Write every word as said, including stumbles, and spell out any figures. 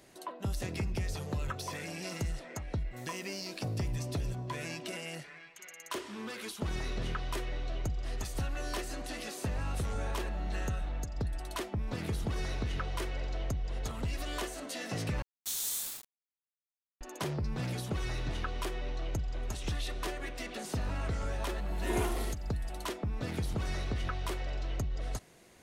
No second guessing what I'm saying. Baby, you can take this to the bank and make us wait. It's time to listen to yourself right now. Make us wait. Don't even listen to this guy. Make us wait. Let's treasure buried deep inside right now. Make us wait.